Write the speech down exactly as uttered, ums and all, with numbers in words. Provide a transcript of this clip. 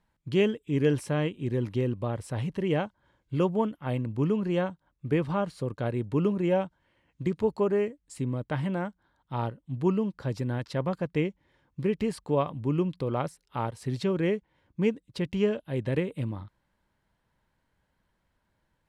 ᱜᱮᱞᱤᱨᱟᱹᱞᱥᱟᱭ ᱤᱨᱟᱹᱞᱜᱮᱞ ᱵᱟᱨ ᱥᱟᱹᱦᱤᱛ ᱨᱮᱭᱟᱜ ᱞᱚᱵᱚᱱ ᱟᱭᱤᱱ ᱵᱩᱞᱩᱝ ᱨᱮᱭᱟᱜ ᱵᱮᱵᱷᱟᱨ ᱥᱚᱨᱠᱟᱨᱤ ᱵᱩᱞᱩᱝ ᱨᱮᱭᱟᱜ ᱰᱤᱯᱳ ᱠᱚᱨᱮ ᱥᱤᱢᱟᱹ ᱛᱟᱦᱮᱸᱱᱟ ᱟᱨ ᱵᱩᱞᱩᱝ ᱠᱷᱟᱡᱱᱟ ᱪᱟᱵᱟ ᱠᱟᱛᱮ ᱵᱨᱤᱴᱤᱥ ᱠᱚᱣᱟᱜ ᱵᱩᱞᱩᱝ ᱛᱚᱞᱟᱥ ᱟᱨ ᱥᱤᱨᱡᱟᱹᱣ ᱨᱮ ᱢᱤᱫᱪᱟᱹᱴᱤᱭᱟᱹ ᱟᱹᱭᱫᱟᱹᱨᱮ ᱮᱢᱟ ᱾